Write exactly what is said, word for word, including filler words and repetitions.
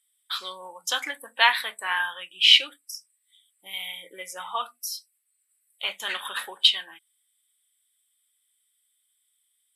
אנחנו רוצות לטפח את הרגישות, לזהות את הנוכחות שלהם.